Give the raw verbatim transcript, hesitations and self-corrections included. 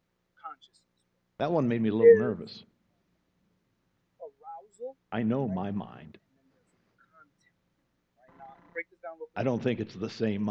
consciousness. That one made me a little there's nervous. Arousal. I know right? my mind. And then there's content. Right? Now, break this down real quick. I don't think it's the same